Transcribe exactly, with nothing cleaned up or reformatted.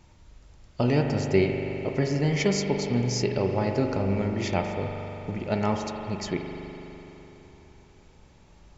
Earlier Thursday, a presidential spokesman said a wider government reshuffle would be announced next week.